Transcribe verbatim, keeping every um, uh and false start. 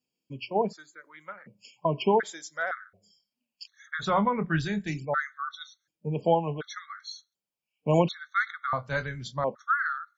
The choices that we make. Our choices matter. And so I'm going to present these verses in the form of a choice. And I want you to think about that, and it's my prayer